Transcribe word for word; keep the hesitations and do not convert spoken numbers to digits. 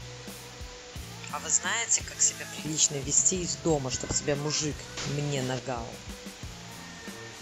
А вы знаете, как себя прилично вести из дома, чтобы себя мужик мне нагал?